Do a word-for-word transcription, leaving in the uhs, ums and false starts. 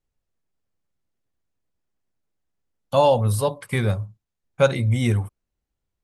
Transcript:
اه بالظبط كده، فرق كبير.